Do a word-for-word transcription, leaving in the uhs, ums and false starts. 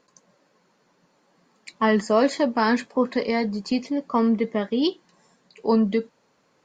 Als solcher beanspruchte er die Titel Comte de Paris und Duc